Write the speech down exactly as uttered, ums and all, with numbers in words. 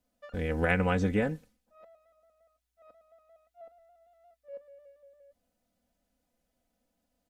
Randomize it again.